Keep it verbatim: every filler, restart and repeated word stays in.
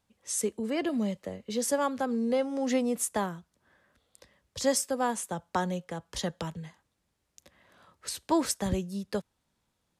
si uvědomujete, že se vám tam nemůže nic stát, přesto vás ta panika přepadne. Spousta lidí to